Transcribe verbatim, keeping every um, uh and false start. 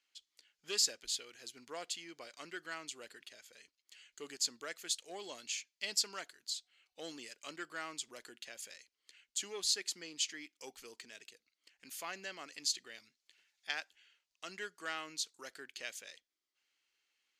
This episode has been brought to you by Underground's Record Cafe. Go get some breakfast or lunch and some records, only at Underground's Record Cafe, two oh six Main Street, Oakville, Connecticut. And find them on Instagram at Underground's Record Cafe.